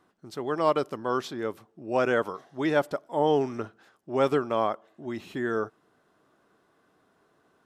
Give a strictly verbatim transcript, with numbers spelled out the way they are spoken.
And so we're not at the mercy of whatever. We have to own whether or not we hear